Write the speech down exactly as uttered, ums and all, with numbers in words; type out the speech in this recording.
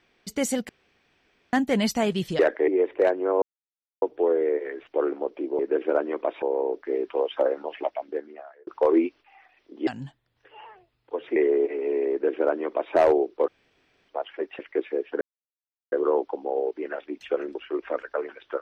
Este es el cantante en esta edición. Ya que este año, pues por el motivo, desde el año pasado que todos sabemos, la pandemia, el COVID, ya, pues eh, desde el año pasado, por las fechas que se celebró, como bien has dicho, en el Museo del Ferrocarril